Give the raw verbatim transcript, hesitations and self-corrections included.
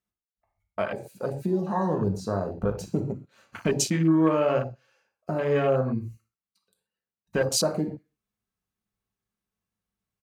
I, I feel hollow inside, but I do. Uh, I um that second